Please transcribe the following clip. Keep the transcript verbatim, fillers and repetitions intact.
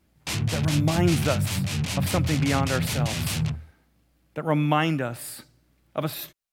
that reminds us of something beyond ourselves, that remind us of a